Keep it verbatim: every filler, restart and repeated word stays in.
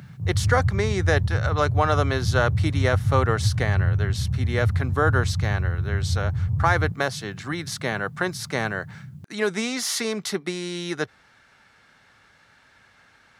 It struck me that, uh, like, one of them is uh, P D F photo scanner, there's P D F converter scanner, there's uh, private message, read scanner, print scanner. You know, these seem to be the